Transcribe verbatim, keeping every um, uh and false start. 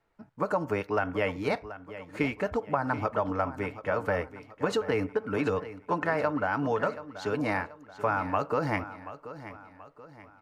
với công việc làm giày dép. Khi kết thúc ba năm hợp đồng làm việc trở về, với số tiền tích lũy được, con trai ông đã mua đất, sửa nhà và mở cửa hàng.